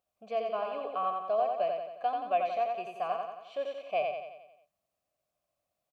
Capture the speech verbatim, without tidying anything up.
जलवायु आमतौर पर कम वर्षा के साथ शुष्क है।